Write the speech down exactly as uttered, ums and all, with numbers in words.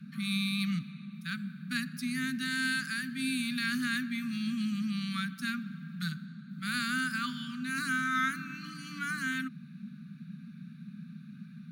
تبت يدا أبي لهب وتب ما أغنى عنه